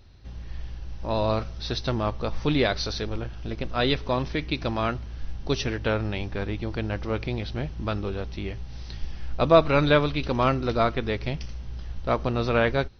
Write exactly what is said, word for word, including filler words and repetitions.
और सिस्टम आपका fully accessible है। लेकिन ifconfig की कमांड कुछ रिटर्न नहीं कर रही क्योंकि नेटवर्किंग इसमें बंद हो जाती है। अब आप रन लेवल की कमांड लगा के देखें तो आपको नजर आएगा